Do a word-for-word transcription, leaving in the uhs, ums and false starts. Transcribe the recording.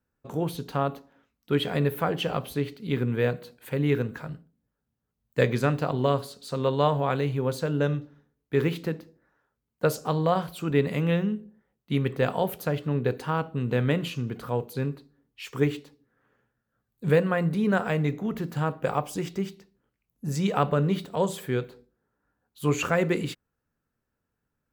große Tat durch eine falsche Absicht ihren Wert verlieren kann. Der Gesandte Allahs sallallahu alaihi wasallam berichtet, dass Allah zu den Engeln, die mit der Aufzeichnung der Taten der Menschen betraut sind, spricht: Wenn mein Diener eine gute Tat beabsichtigt, sie aber nicht ausführt, so schreibe ich